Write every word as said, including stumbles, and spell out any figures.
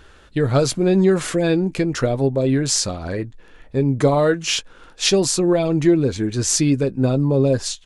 Your husband and your friend can travel by your side, and guards shall surround your litter to see that none molest